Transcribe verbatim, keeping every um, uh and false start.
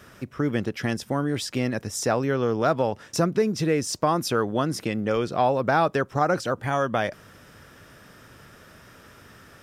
proven to transform your skin at the cellular level, something today's sponsor, OneSkin, knows all about. Their products are powered by